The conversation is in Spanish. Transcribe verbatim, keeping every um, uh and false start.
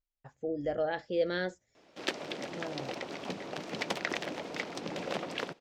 a full de rodaje y demás.